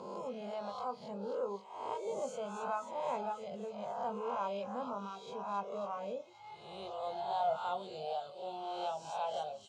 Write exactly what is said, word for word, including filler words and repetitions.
ကိုယ်နေတဲ့မထောက်ခံဘူးလို့နှစ်၂၀နီးပါးခိုးရရောက်တဲ့အလုပ်နဲ့အသက်မွေးလာတဲ့မမမာဖြူကပြောပါတယ်။ဒီတော့ဒီကတော့စားဝင်နေရတော့ကိုယ်ရောင်စားကြတယ်